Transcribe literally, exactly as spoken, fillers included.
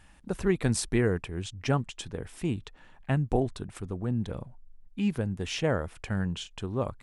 The three conspirators jumped to their feet and bolted for the window. Even the sheriff turned to look.